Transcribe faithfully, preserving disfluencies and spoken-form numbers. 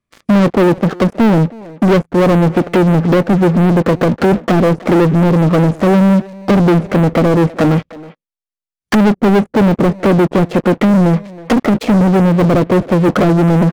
Науковий спостерігань для створення фіктивних доказів нібито тортур та розстрілів мирного населення ординськими терористами. А відповісти на просте дитяче питання, так а чому ви не заберетеся з України на